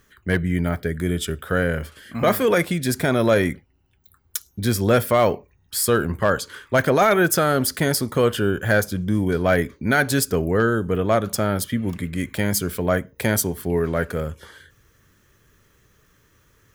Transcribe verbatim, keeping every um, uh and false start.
maybe you're not that good at your craft. Mm-hmm. But I feel like he just kind of like just left out certain parts. Like a lot of the times cancel culture has to do with like not just a word, but a lot of times people could get cancer for like canceled for like a